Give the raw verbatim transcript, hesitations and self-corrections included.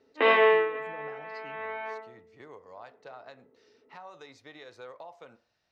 Skewed view, all right. Uh, and how are these videos? They're often